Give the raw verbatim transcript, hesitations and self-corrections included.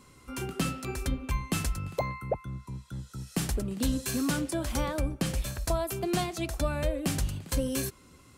When you need your mom to help, what's the magic word? Please